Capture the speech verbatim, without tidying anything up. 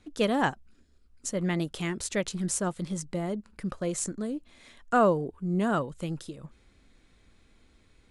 "Get up," said Manicamp, stretching himself in his bed complacently. "Oh, no, thank you."